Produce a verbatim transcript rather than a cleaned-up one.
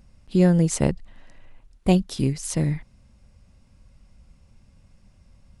He only said, "Thank you, sir."